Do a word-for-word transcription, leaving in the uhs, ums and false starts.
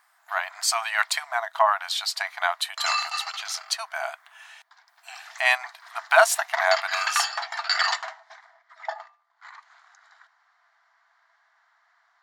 Right, and so your two-mana card is just taking out two tokens, which isn't too bad. And the best that can happen is...